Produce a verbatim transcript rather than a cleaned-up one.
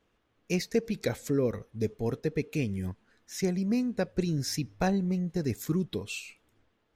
Este picaflor de porte pequeño se alimenta principalmente de frutos.